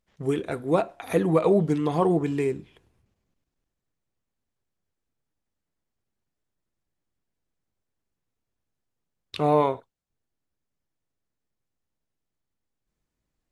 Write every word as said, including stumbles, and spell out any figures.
والاجواء حلوه قوي بالنهار وبالليل. اه.